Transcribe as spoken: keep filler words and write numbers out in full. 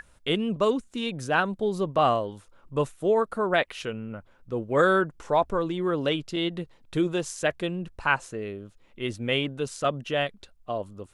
In both the examples above, before correction, the word properly related to the second passive is made the subject of the